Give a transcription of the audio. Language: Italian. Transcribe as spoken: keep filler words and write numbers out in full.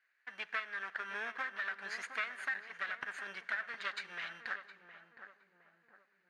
dipendono comunque dalla consistenza e dalla profondità del giacimento.